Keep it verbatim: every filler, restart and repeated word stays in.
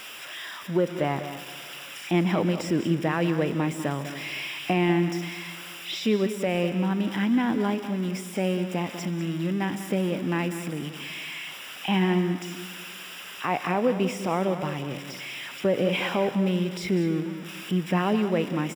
with that and help me to evaluate myself. And she would say, Mommy, I not like when you say that to me. You not say it nicely. And I, I would be startled by it. But it helped me to evaluate myself.